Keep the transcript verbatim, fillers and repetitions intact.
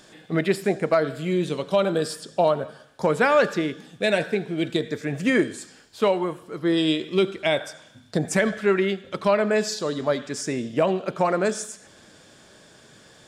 and we just think about views of economists on causality, then I think we would get different views. So if we look at contemporary economists, or you might just say young economists,